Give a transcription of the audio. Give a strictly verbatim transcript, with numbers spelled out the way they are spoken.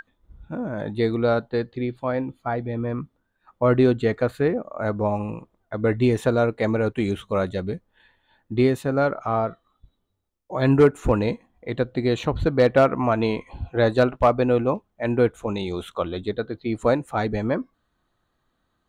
হ্যাঁ, যেগুলাতে three point five M M audio Jack আছে এবং আবার ডিএসএলআর ক্যামেরাও তো ইউজ করা যাবে। ডিএসএলআর আর অ্যান্ড্রয়েড ফোনে এটার থেকে সবচেয়ে বেটার মানে রেজাল্ট পাবেন হলো অ্যান্ড্রয়েড ফোনে ইউজ করলে, যেটাতে three point five M M